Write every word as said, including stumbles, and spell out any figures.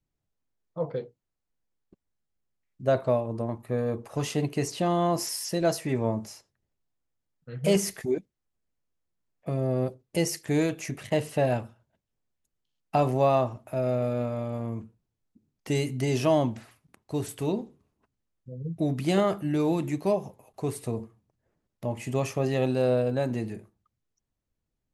Ok. D'accord. Donc, euh, prochaine question, c'est la suivante. Mhm. Est-ce que, euh, est-ce que tu préfères avoir euh, des, des jambes costauds Mhm. ou bien le haut du corps costaud? Donc, tu dois choisir le- l'un des deux.